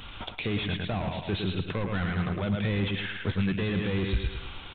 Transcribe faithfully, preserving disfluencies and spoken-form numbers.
application itself. This is the programming on the web page within the database.